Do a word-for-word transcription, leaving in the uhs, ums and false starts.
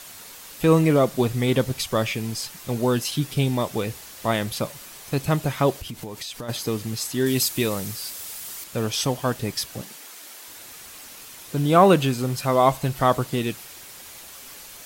filling it up with made-up expressions and words he came up with by himself to attempt to help people express those mysterious feelings that are so hard to explain. The neologisms have often fabricated